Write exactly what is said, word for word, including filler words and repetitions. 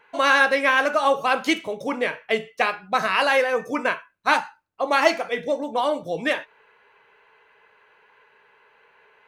มาในงานแล้วก็เอาความคิดของคุณเนี่ยไอ้จากมหาลัยอะไรของคุณน่ะฮะเอามาให้กับไอ้พวกลูกน้องของผมเนี่ย